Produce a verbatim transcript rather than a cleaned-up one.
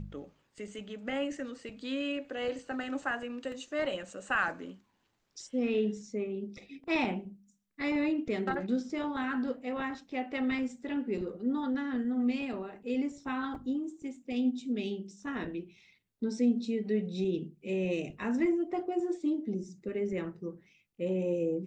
Se seguir bem, se não seguir, pra eles também não fazem muita diferença, sabe? Sei, sei. É, aí eu entendo. Do seu lado, eu acho que é até mais tranquilo. No, na- no meu, eles falam insistentemente, sabe? No sentido de, é, às vezes até coisas simples, por exemplo. é,